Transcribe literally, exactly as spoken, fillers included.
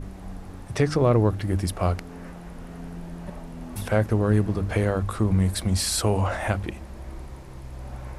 It takes a lot of work to get these podcasts. The fact that we're able to pay our crew makes me so happy.